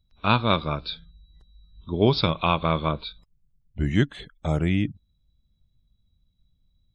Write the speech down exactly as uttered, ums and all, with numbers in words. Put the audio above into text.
Ararat, großer Ararat, büyük Ari,